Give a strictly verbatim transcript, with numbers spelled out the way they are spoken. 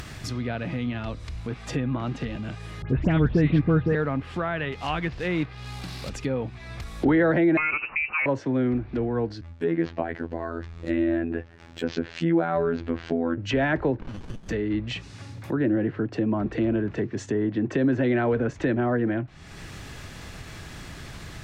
So we got to hang out with Tim Montana. This conversation first aired on Friday, August eighth. Let's go. We are hanging out at Bottle Saloon, the world's biggest biker bar, and just a few hours before Jackal stage, we're getting ready for Tim Montana to take the stage, and Tim is hanging out with us. Tim, how are you, man?